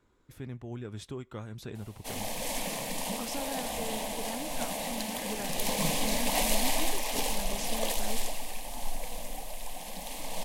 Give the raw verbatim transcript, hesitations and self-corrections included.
finde en bolig, og hvis du ikke gør, jamen, så ender du på gaden. Og så er der et, et andet krav, som er, eller et andet, som man kan sige, at der ikke